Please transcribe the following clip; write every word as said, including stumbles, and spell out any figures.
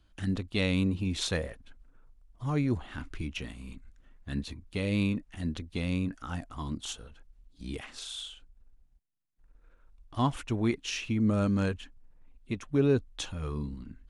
And again he said, "Are you happy, Jane?" And again and again I answered, "Yes." After which he murmured, "It will atone.